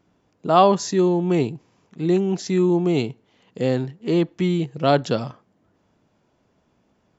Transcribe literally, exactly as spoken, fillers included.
Lau Siew Mei Ling Siew May and A P Rajah